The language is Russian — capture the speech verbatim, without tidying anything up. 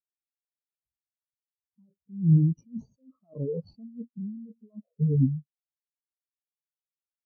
А ты учишься хорошему или плохому?